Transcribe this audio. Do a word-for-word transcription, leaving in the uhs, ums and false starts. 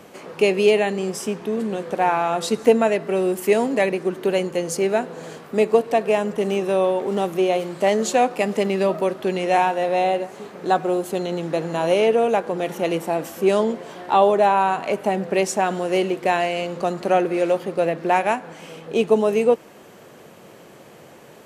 que vieran in situ nuestro sistema de producción de agricultura intensiva. Me consta que han tenido unos días intensos, que han tenido oportunidad de ver la producción en invernadero, la comercialización, ahora esta empresa modélica en control biológico de plagas y, como digo,